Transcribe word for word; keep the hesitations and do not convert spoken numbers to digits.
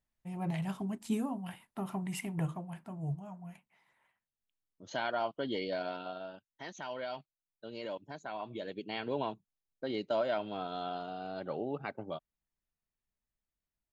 Ê, bên này nó không có chiếu ông ơi, tôi không đi xem được ông ơi, tôi buồn quá ông ơi. Không sao đâu, có gì ờ, tháng sau đi không? Tôi nghe đồn tháng sau ông về lại Việt Nam đúng không? Có gì tối ông ờ, rủ hai con vợ.